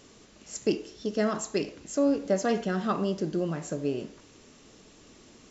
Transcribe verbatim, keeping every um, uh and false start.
speak he cannot speak so that's why he cannot help me to do my survey